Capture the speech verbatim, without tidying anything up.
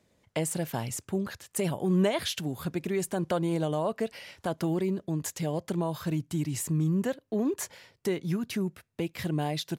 S R F eins Punkt C H. Und nächste Woche begrüßt dann Daniela Lager, die Autorin und Theatermacherin Iris Minder und der YouTube-Bäckermeister